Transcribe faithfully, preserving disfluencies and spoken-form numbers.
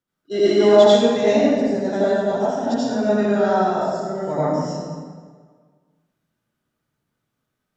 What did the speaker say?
E eu acho que o tênis ele vai ajudar bastante também a melhorar a sua performance.